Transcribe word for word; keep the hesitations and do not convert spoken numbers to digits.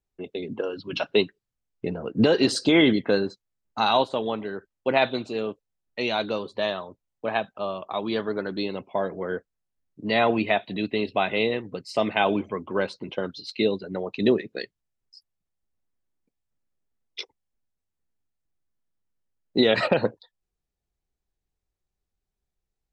anything it does, which I think, you know, it's scary because I also wonder what happens if A I goes down. What hap- uh, are we ever going to be in a part where now we have to do things by hand, but somehow we've regressed in terms of skills and no one can do anything? Yeah.